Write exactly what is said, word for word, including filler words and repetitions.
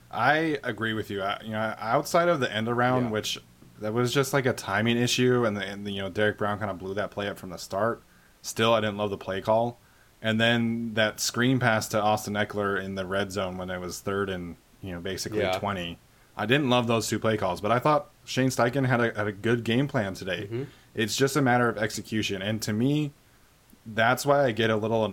I agree with you. I, you know, outside of the end around, yeah. which that was just like a timing issue, and, the, and the, you know, Derek Brown kind of blew that play up from the start. Still, I didn't love the play call. And then that screen pass to Austin Ekeler in the red zone when it was third and, you know, basically yeah. twenty. I didn't love those two play calls, but I thought Shane Steichen had a, had a good game plan today. Mm-hmm. It's just a matter of execution. And to me, that's why I get a little